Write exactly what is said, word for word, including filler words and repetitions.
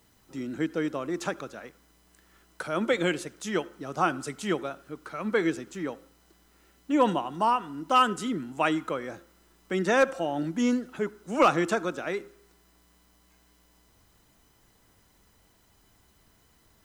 段去對待呢七個仔，強迫佢哋食豬肉。猶太人唔食豬肉嘅，佢強迫佢食豬肉。呢、這個媽媽唔單止唔畏懼啊，並且喺旁邊去鼓勵佢七個仔。